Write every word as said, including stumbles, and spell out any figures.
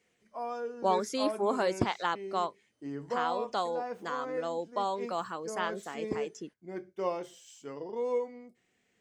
黃師傅去赤鱲角跑道南路幫個後生仔睇鐵